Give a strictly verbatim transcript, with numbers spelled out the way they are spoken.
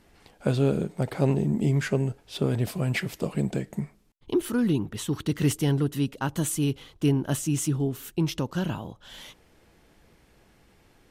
Also man kann in ihm schon so eine Freundschaft auch entdecken. Im Frühling besuchte Christian Ludwig Attersee den Assisihof in Stockerau.